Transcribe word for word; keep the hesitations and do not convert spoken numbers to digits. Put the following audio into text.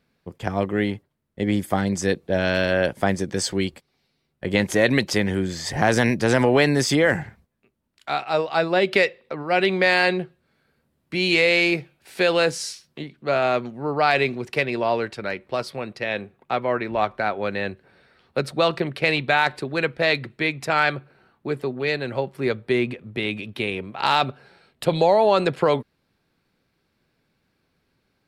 with Calgary. Maybe he finds it uh, finds it this week against Edmonton, who's hasn't doesn't have a win this year. Uh, I, I like it. Running man, B A, Phyllis. Uh, we're riding with Kenny Lawler tonight, plus one ten. I've already locked that one in. Let's welcome Kenny back to Winnipeg big time with a win and hopefully a big, big game. Um, tomorrow on the program,